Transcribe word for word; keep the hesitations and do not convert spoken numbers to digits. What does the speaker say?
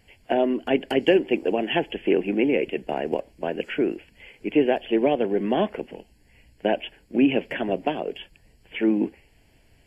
Um, I, I don't think that one has to feel humiliated by what by the truth. It is actually rather remarkable that we have come about through